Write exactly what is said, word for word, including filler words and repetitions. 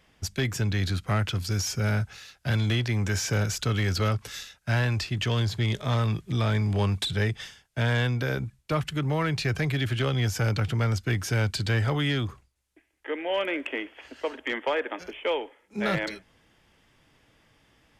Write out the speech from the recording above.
Biggs indeed was part of this uh, and leading this uh, study as well, and he joins me on line one today. And uh, Doctor, good morning to you. Thank you for joining us, uh, Doctor Manus Biggs, uh, today. How are you? Good morning, Keith. It's lovely to be invited on the show. Not, um,